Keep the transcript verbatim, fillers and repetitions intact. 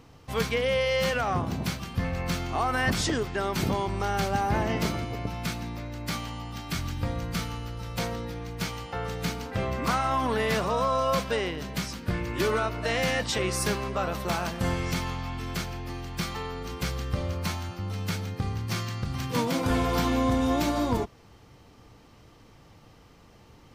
Forget all, all that you've done for my life. My only hope is you're up there chasing butterflies.